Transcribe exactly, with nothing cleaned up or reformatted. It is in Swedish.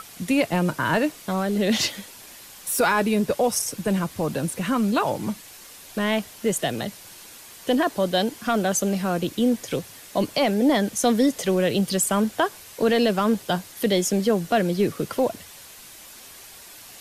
det än är, ja, eller hur? Så är det ju inte oss den här podden ska handla om. Nej, det stämmer. Den här podden handlar, som ni hörde i intro, om ämnen som vi tror är intressanta och relevanta för dig som jobbar med djursjukvård.